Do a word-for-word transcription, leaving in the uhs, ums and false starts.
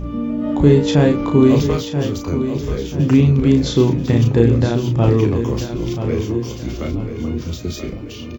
Kueh chai kueh, green bean soup and dendang paru. Pressos i fan de manifestacions.